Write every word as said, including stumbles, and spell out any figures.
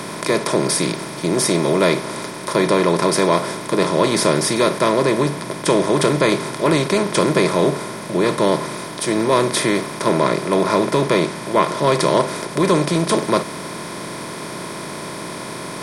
嘅同時顯示武力。佢對路透社話：佢哋可以嘗試㗎，但我哋會做好準備。我哋已經準備好，每一個轉彎處同埋路口都被劃開咗，每棟建築物